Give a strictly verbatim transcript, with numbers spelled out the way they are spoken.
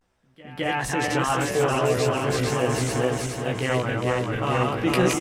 gas is not four dollars a gallon, uh, because